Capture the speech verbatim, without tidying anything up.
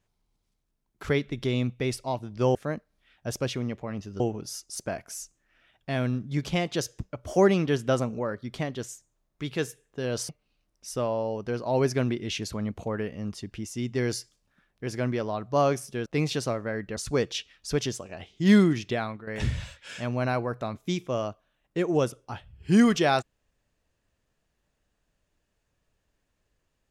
create the game based off of those different, especially when you're porting to those specs. And you can't just, porting just doesn't work. You can't just, because there's, so there's always going to be issues when you port it into P C. There's, there's going to be a lot of bugs. There's things just are very different. Switch, Switch is like a huge downgrade. And when I worked on FIFA, it was a huge ass